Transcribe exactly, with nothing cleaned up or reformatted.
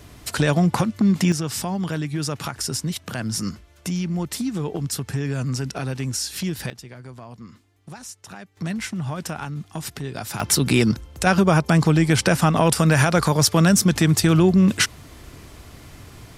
Aufklärung konnten diese Form religiöser Praxis nicht bremsen. Die Motive, um zu pilgern, sind allerdings vielfältiger geworden. Was treibt Menschen heute an, auf Pilgerfahrt zu gehen? Darüber hat mein Kollege Stefan Ort von der Herder Korrespondenz mit dem Theologen